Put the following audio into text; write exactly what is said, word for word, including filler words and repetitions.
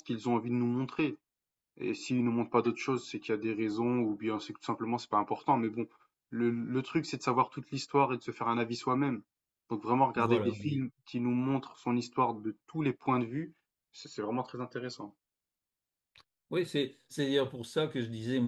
qu'ils ont envie de nous montrer. Et s'ils nous montrent pas d'autres choses, c'est qu'il y a des raisons, ou bien c'est que tout simplement c'est pas important. Mais bon, le, le truc c'est de savoir toute l'histoire et de se faire un avis soi-même. Donc vraiment regarder des Voilà. films qui nous montrent son histoire de tous les points de vue, c'est c'est vraiment très intéressant. Oui, c'est c'est d'ailleurs pour ça que je disais,